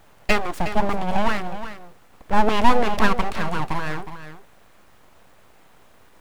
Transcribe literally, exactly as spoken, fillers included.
อ่านหนังสือกันวันนี้หรือยังเรามีเรื่องเงินทองเป็นข่าวใหญ่กันแล้ว